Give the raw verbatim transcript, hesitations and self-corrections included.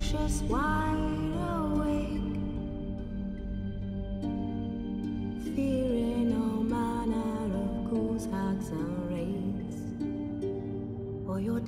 Just wide awake, fearing all manner of goose, hags and wraiths, for your